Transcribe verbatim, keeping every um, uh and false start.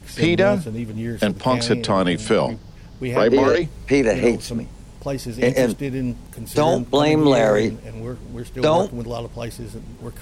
PETA and, and Punxsutawney Phil. We right, Marty? PETA hates me. Places interested and, and in don't blame Larry. And, and we're, we're still don't, working with a lot of places. And we're